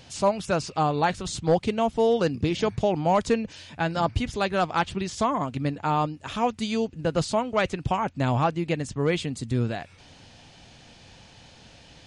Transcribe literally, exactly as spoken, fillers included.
songs that uh, likes of Smokey Norfolk and Bishop Paul Martin and uh, people like that have actually sung. I mean, um, how do you the, the songwriting part now? How do you get inspiration to do that?